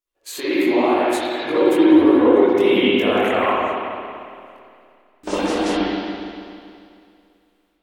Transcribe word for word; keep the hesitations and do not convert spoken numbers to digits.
Save lives. Go to heroic d dot com.